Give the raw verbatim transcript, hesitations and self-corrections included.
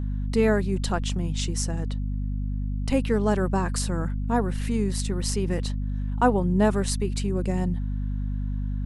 "Dare you touch me," she said. "Take your letter back, sir. I refuse to receive it. I will never speak to you again."